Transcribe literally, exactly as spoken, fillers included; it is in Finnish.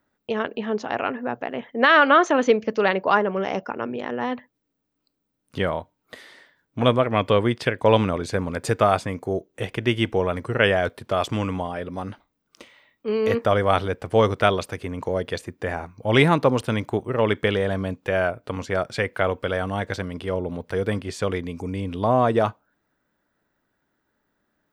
Ihan, ihan sairaan hyvä peli. Nämä on, nämä on sellaisia, mitkä tulee niin kuin aina mulle ekana mieleen. Joo. Mulle varmaan tuo Witcher kolme oli semmoinen, että se taas niin kuin, ehkä digipuolella niin kuin räjäytti taas mun maailman. Mm. Että oli vaan silleen, että voiko tällaistakin niin kuin oikeasti tehdä. Oli ihan tuommoista niin kuin roolipelielementtejä, tuommoisia seikkailupelejä on aikaisemminkin ollut, mutta jotenkin se oli niin, kuin niin laaja